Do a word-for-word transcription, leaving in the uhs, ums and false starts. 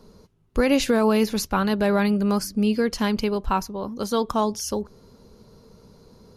British Railways responded by running the most meagre timetable possible, the so-called Sulky.